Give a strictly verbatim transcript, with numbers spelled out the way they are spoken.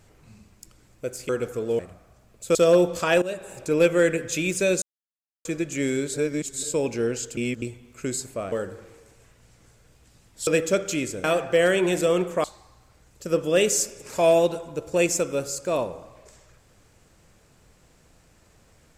Let's hear it of the Lord. So Pilate delivered Jesus to the Jews, to the soldiers, to be crucified. So they took Jesus out, bearing his own cross, to the place called the place of the skull.